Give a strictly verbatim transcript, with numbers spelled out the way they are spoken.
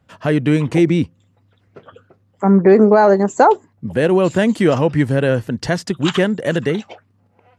How you doing, K B? I'm doing well. And yourself? Very well, thank you. I hope you've had a fantastic weekend and a day.